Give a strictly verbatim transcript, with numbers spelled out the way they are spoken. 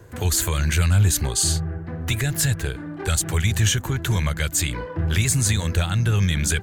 anspruchsvollen Journalismus. Die Gazette, das politische Kulturmagazin. Lesen Sie unter anderem im September